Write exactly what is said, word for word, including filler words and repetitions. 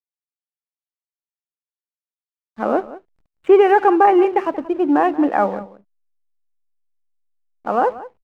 خلاص. شيل الرقم بقى اللي انت حطيتيه في دماغك من الاول. خلاص.